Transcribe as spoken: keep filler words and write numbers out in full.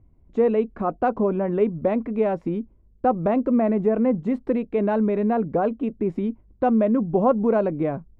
ਬੱਚੇ ਲਈ ਖਾਤਾ ਖੋਲ੍ਹਣ ਲਈ ਬੈਂਕ ਗਿਆ ਸੀ ਤਾਂ ਬੈਂਕ ਮੈਨੇਜਰ ਨੇ ਜਿਸ ਤਰੀਕੇ ਨਾਲ ਮੇਰੇ ਨਾਲ ਗੱਲ ਕੀਤੀ ਸੀ ਤਾਂ ਮੈਨੂੰ ਬਹੁਤ ਬੁਰਾ ਲੱਗਿਆ।